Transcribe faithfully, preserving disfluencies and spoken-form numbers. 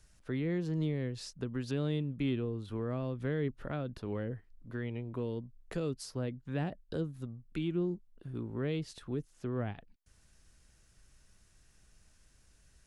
For years and years, the Brazilian Beatles were all very proud to wear green and gold coats like that of the beetle who raced with the rat.